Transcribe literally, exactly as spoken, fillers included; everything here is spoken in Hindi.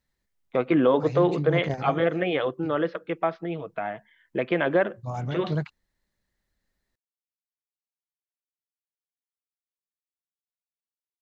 क्योंकि लोग तो वही चीज मैं उतने कह रहा हूँ। अवेयर नहीं है, उतनी नॉलेज सबके पास नहीं होता है। लेकिन अगर जो, गवर्नमेंट तो